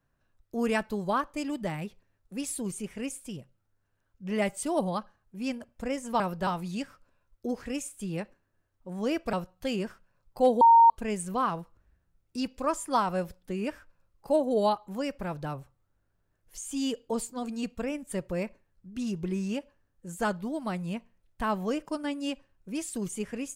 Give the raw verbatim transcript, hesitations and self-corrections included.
урятувати людей в Ісусі Христі. Для цього Він призвав їх у Христі, виправ тих, кого призвав, і прославив тих, кого виправдав. Всі основні принципи Біблії задумані та виконані в Ісусі Христі.